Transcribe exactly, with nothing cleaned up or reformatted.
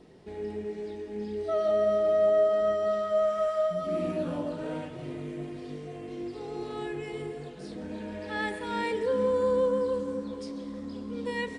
As I looked, there